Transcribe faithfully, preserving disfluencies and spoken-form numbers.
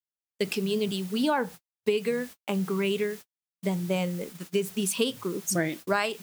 the community, we are bigger and greater than, than this, these hate groups, right? right?